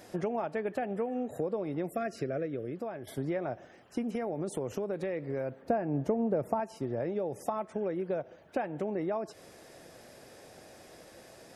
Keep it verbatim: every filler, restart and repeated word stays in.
中啊，这个战中活动已经发起来了有一段时间了。今天我们所说的这个战中的发起人又发出了一个战中的邀请。